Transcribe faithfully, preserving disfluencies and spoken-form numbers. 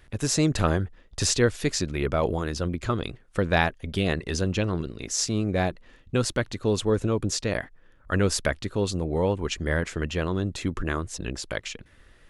At the same time, to stare fixedly about one is unbecoming, for that, again, is ungentlemanly, seeing that no spectacle is worth an open stare. Are no spectacles in the world which merit from a gentleman too pronounced an inspection?